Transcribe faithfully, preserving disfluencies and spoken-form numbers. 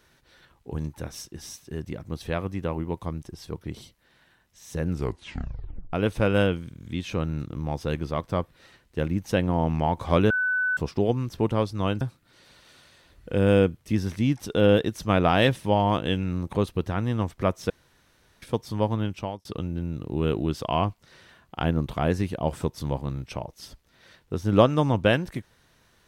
Und das ist, äh, die Atmosphäre, die darüber kommt, ist wirklich sensationell. Alle Fälle, wie schon Marcel gesagt hat, der Leadsänger Mark Holland verstorben zweitausendneun. Äh, dieses Lied äh, It's My Life war in Großbritannien auf Platz vierzehn Wochen in den Charts und in den U S A einunddreißig, auch vierzehn Wochen in den Charts. Das ist eine Londoner Band,